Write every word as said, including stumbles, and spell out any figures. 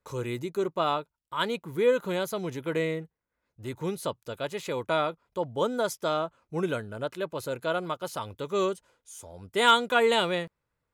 खरेदी करपाक आनीक वेळ खंय आसा म्हजेकडेन? देखून सप्तकाच्या शेवटाक तो बंद आसता म्हूण लंडनांतल्या पसरकारान म्हाका सांगतकच सोमतें आंग काडलें हांवें.